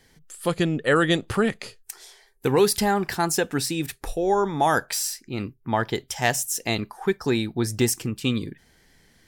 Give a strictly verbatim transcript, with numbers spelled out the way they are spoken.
fucking arrogant prick. The Roast Town concept received poor marks in market tests and quickly was discontinued.